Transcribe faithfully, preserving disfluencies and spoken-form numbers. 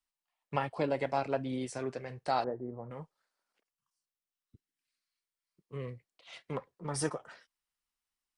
Ma è quella che parla di salute mentale, tipo, no? Mm. Ma, ma seco-